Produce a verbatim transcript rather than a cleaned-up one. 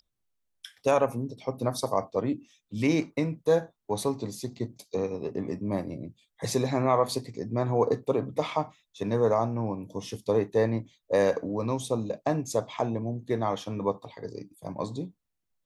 تعرف ان انت تحط نفسك على الطريق. ليه انت وصلت لسكه آه، الادمان؟ يعني بحيث ان احنا نعرف سكه الادمان هو ايه الطريق بتاعها، عشان نبعد عنه ونخش في طريق تاني، آه، ونوصل لانسب حل ممكن علشان نبطل حاجه زي دي. فاهم قصدي؟